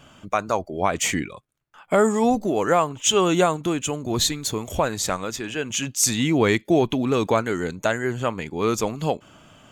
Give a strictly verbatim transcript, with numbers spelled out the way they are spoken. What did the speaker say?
搬到国外去了。而如果让这样对中国心存幻想而且认知极为过度乐观的人担任上美国的总统，